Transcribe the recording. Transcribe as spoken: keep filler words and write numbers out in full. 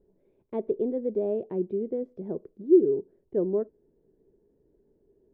At the end of the day, I do this to help you feel more